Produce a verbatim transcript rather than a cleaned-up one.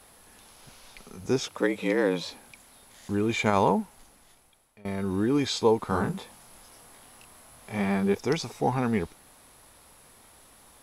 This creek here is really shallow and really slow current. And if there's a four hundred meter